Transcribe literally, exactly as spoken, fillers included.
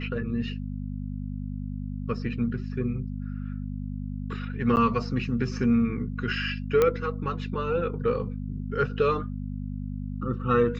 wahrscheinlich, was ich ein bisschen immer, was mich ein bisschen gestört hat manchmal oder öfter, ist halt